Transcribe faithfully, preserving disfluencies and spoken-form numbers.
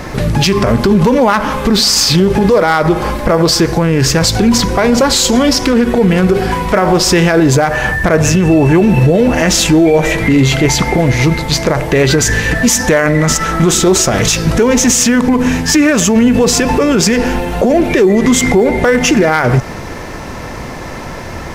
digital. Então vamos lá para o Círculo Dourado para você conhecer as principais ações que eu recomendo para você realizar para desenvolver um bom S E O off-page, que é esse conjunto de estratégias externas do seu site. Então esse círculo se resume em você produzir conteúdos compartilháveis.